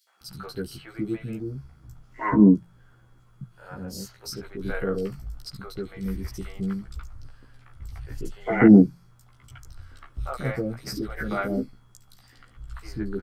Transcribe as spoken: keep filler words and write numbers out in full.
Let's go to cubic maybe. Hmm. Uh, let's, let's look a bit better. Let's go to maybe fifteen. fifteen. Okay, okay, let's do twenty-five. These are good